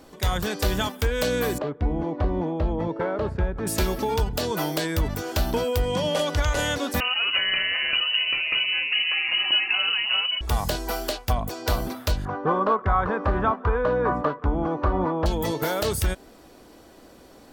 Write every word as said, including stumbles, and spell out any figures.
Que a gente já fez foi pouco, quero sentir seu corpo no meu. Tô querendo te... Ah, ah, ah. Tudo que a gente já fez foi pouco, quero sentir...